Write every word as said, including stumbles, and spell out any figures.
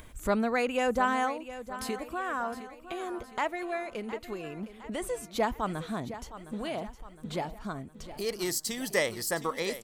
From the radio dial, the radio dial to the cloud, to the cloud and everywhere in between. This is Jeff on the Hunt with Jeff Hunt. It is Tuesday, December eighth,